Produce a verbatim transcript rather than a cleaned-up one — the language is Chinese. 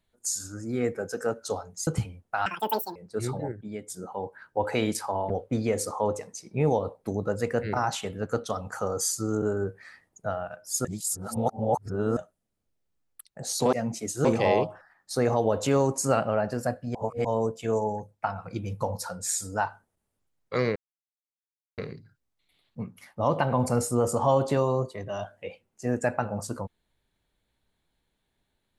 职业的这个转是挺大的，就从我毕业之后，我可以从我毕业的时候讲起，因为我读的这个大学的这个专科是、嗯、呃是历史模式，所以其实以后、okay. 所以后我就自然而然就在毕业后就当了一名工程师啊。嗯嗯嗯，然后当工程师的时候就觉得，哎，就是在办公室工